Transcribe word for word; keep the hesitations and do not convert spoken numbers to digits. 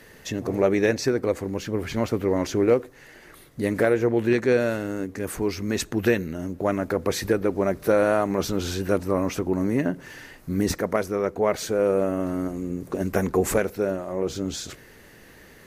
sinó com l'evidència que la formació professional està trobant el seu lloc, i encara jo voldria que, que fos més potent en quant a capacitat de connectar amb les necessitats de la nostra economia, més capaç d'adequar-se en tant que oferta a les necessitats.